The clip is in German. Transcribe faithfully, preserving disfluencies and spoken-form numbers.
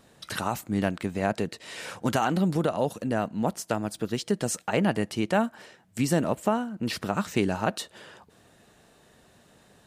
strafmildernd gewertet. Unter anderem wurde auch in der Moz damals berichtet, dass einer der Täter, wie sein Opfer, einen Sprachfehler hat